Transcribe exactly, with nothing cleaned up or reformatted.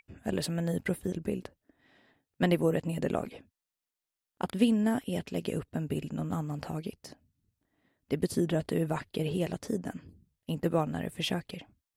eller som en ny profilbild. Men det vore ett nederlag. Att vinna är att lägga upp en bild någon annan tagit. Det betyder att du är vacker hela tiden, inte bara när du försöker.